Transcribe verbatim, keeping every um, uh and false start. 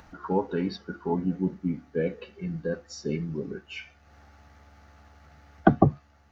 Four days before he would be back in that same village.